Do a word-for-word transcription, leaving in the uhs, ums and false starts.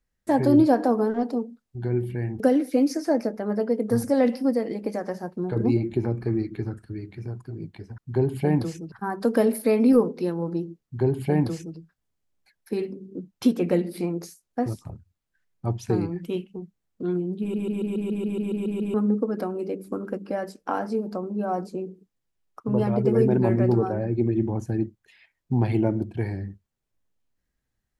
साथ तो गर्ल नहीं जाता होगा ना तो। गर्लफ्रेंड। गर्लफ्रेंड के साथ जाता है मतलब कि दस हाँ, के लड़की को जा- लेके जाता है साथ में कभी अपने। एक के साथ, कभी एक के साथ, कभी एक के साथ, कभी एक के साथ, गर्लफ्रेंड्स। हद्दू हाँ तो गर्लफ्रेंड ही होती है वो भी। हद्दू गर्लफ्रेंड्स। फिर ठीक है गर्लफ्रेंड्स बस। हाँ, अब सही हाँ है। ठीक है। हम्म, ये मम्मी को बताऊंगी देख फोन करके आज आज ही बताऊंगी आज ही। कहूंगी बता आंटी दे देखो भाई, ये मैंने बिगड़ रहा मम्मी है को तुम्हारा। बताया है कि मेरी बहुत सारी महिला मित्र हैं।